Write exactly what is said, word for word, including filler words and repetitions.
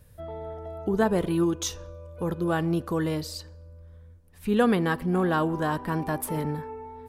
Udaberri huts, orduan Nikoles. Filomenak nola uda kantatzen.